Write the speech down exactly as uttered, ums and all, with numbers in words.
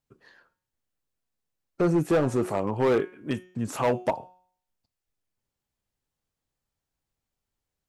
但是这样子反而会你你超饱。